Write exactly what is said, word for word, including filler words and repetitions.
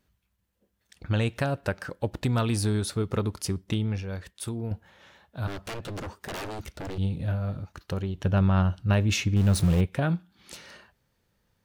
mlieka, tak optimalizujú svoju produkciu tým, že chcú tento druh kravy, ktorý, ktorý teda má najvyšší výnos mlieka,